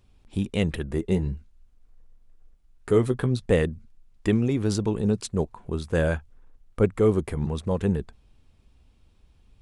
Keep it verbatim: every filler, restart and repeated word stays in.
He entered the inn. Govardhun's bed, dimly visible in its nook, was there, but Govardhun was not in it.